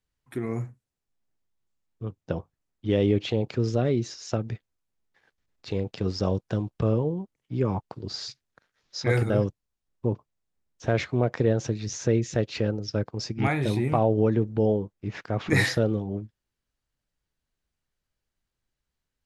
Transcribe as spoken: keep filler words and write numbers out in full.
Cro. Então, e aí eu tinha que usar isso, sabe? Tinha que usar o tampão e óculos. Só que daí Aham. eu, pô, você acha que uma criança de seis, sete anos vai conseguir Imagina. tampar o olho bom e ficar forçando o